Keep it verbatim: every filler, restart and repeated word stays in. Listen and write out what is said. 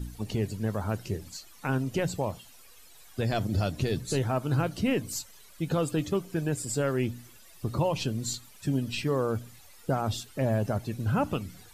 My kids have never had kids. And guess what? They haven't had kids. They haven't had kids because they took the necessary precautions to ensure that uh, that didn't happen.